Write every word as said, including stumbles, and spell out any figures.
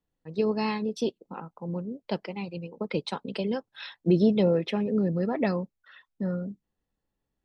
Ờ, yoga như chị, hoặc là có muốn tập cái này thì mình cũng có thể chọn những cái lớp beginner cho những người mới bắt đầu. Ờ.